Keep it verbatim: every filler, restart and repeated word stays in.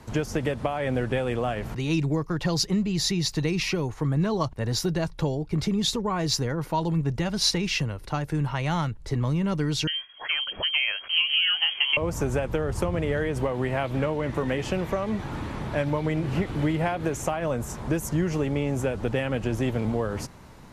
just to get by in their daily life. The aid worker tells N B C's Today Show from Manila that as the death toll continues to rise there following the devastation of Typhoon Haiyan, ten million others are is that there are so many areas where we have no information from, and when we we have this silence, this usually means that the damage is even worse.